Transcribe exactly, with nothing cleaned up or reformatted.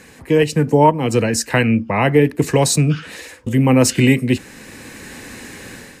gerechnet worden. Also da ist kein Bargeld geflossen, wie man das gelegentlich